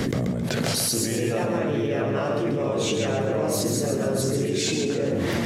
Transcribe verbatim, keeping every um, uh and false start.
Amen. Sveta Marija, Mati Božja, prosi za nas grešnike,